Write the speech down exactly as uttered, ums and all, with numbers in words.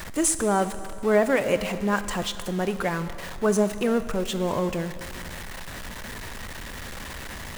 This glove, wherever it had not touched the muddy ground, was of irreproachable odor.